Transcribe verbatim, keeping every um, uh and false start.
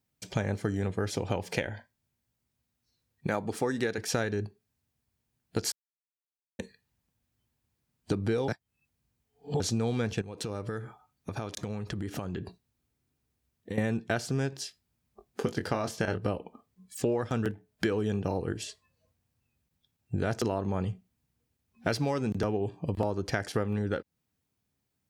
plan for universal health care. Now, before you get excited, let's the bill has no mention whatsoever of how it's going to be funded. And estimates put the cost at about four hundred billion dollars. That's a lot of money. That's more than double of all the tax revenue that